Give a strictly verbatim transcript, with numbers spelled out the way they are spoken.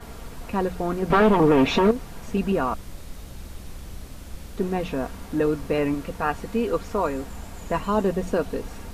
California Bearing Ratio, C B R. To measure load-bearing capacity of soil, the harder the surface,